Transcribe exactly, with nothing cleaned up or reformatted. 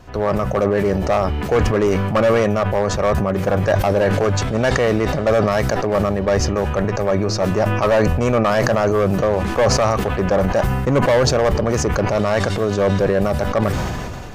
ತ್ವವನ್ನು ಕೊಡಬೇಡಿ ಅಂತ ಕೋಚ್ ಬಳಿ ಮನವಿಯನ್ನ ಪವನ್ ಶರಾವತ್ ಮಾಡಿದ್ದರಂತೆ. ಆದರೆ ಕೋಚ್, ನಿನ್ನ ಕೈಯಲ್ಲಿ ತಂಡದ ನಾಯಕತ್ವವನ್ನು ನಿಭಾಯಿಸಲು ಖಂಡಿತವಾಗಿಯೂ ಸಾಧ್ಯ, ಹಾಗಾಗಿ ನೀನು ನಾಯಕನಾಗುವಂತ ಪ್ರೋತ್ಸಾಹ ಕೊಟ್ಟಿದ್ದರಂತೆ. ಇನ್ನು ಪವನ್ ಶರಾವತ್ ತಮಗೆ ಸಿಕ್ಕಂತಹ ನಾಯಕತ್ವದ ಜವಾಬ್ದಾರಿಯನ್ನ ತಕ್ಕ